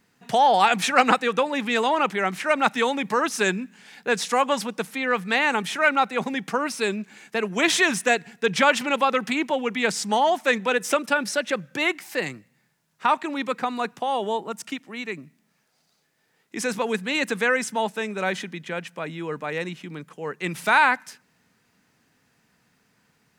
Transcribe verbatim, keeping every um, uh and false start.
Paul, I'm sure I'm not the, don't leave me alone up here. I'm sure I'm not the only person that struggles with the fear of man. I'm sure I'm not the only person that wishes that the judgment of other people would be a small thing, but it's sometimes such a big thing. How can we become like Paul? Well, let's keep reading. He says, but with me, it's a very small thing that I should be judged by you or by any human court. In fact,